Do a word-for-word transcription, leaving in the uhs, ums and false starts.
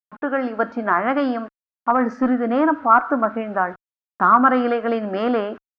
மொட்டுகள் இவற்றின் அழகையும் அவள் சிறிது நேரம் பார்த்து மகிழ்ந்தாள். தாமரை இலைகளின் மேலே